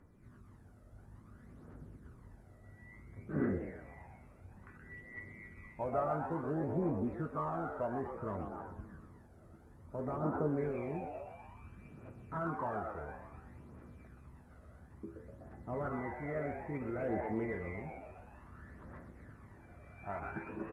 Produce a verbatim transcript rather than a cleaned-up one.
पदांत बोधि विषतान समिश्रम पदांत means unconscious. Our materialistic life means uh,